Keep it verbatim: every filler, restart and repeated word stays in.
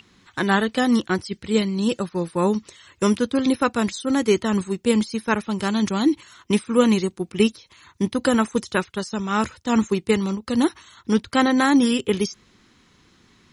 Anaraka ny antsiprian'ny vaovao. Eo amin'ny tontolon'ny fampandrosoana dia tany vohim-peno sy farafangana androany ny filohan'ny Repoblika. Nitokana foto-drafitrasa maro tany vohim-peno manokana notokanana ny